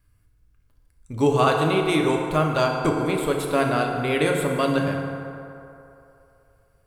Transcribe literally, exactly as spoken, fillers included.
ਗੁਹਾਜਨੀ ਦੀ ਰੋਕਥਾਮ ਦਾ ਢੁਕਵੀਂ ਸਵੱਛਤਾ ਨਾਲ ਨੇੜਿਓਂ ਸੰਬੰਧ ਹੈ।